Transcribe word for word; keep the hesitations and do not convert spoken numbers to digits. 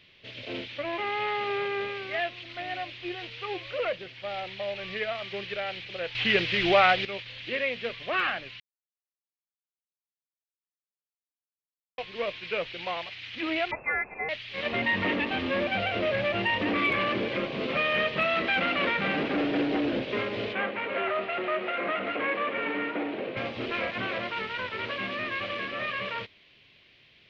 Yes, man, I'm feeling so good this fine morning here. I'm going to get out in some of that T N T wine. You know, it ain't just wine. It's rusty dusty, mama. You hear me?